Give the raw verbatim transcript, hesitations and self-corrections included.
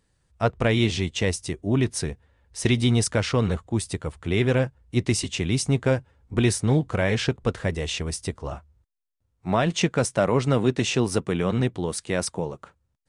От проезжей части улицы, среди нескошенных кустиков клевера и тысячелистника, блеснул краешек подходящего стекла. Мальчик осторожно вытащил запыленный плоский осколок.